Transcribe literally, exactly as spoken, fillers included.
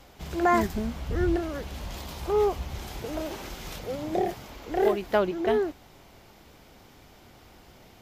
Uh-huh. Ahorita, ahorita.